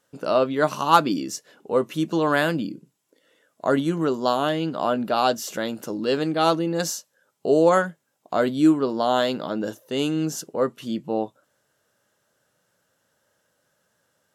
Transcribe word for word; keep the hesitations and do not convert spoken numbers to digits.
of your hobbies or people around you? Are you relying on God's strength to live in godliness, or are you relying on the things or people